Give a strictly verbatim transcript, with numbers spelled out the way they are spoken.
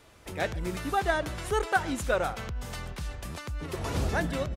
Tingkat immunity badan, sertai sekarang. Untuk masalah lanjut,